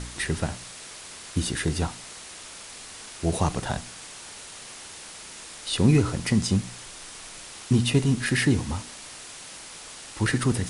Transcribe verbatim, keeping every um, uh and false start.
吃饭，一起睡觉，无话不谈。熊月很震惊，你确定是室友吗？不是住在